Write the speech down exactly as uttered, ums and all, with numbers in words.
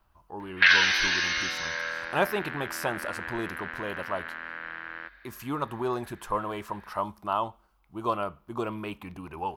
or we're going through with impeachment. And I think it makes sense as a political play that, like, if you're not willing to turn away from Trump now, we're gonna we're gonna make you do the vote.